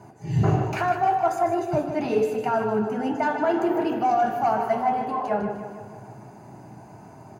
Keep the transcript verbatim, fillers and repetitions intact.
Cafodd gwasanaethau brys eu galw'n dilyn damwain difrifol ar y ffordd yng Ngheredigion.